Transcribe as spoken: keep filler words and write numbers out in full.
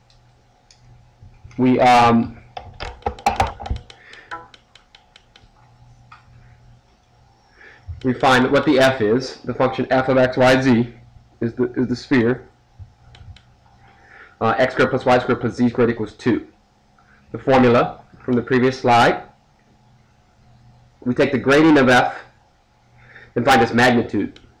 we um, we find what the f is. The function f of x, y, z is the is the sphere. Uh, x squared plus y squared plus z squared equals two. The formula from the previous slide. We take the gradient of f and find its magnitude.